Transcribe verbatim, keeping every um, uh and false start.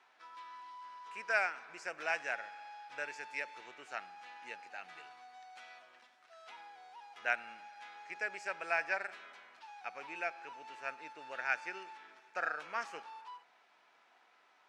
Kita bisa belajar dari setiap keputusan yang kita ambil. Dan kita bisa belajar apabila keputusan itu berhasil, termasuk